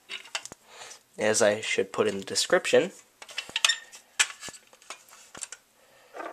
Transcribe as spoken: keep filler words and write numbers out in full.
as I should put in the description,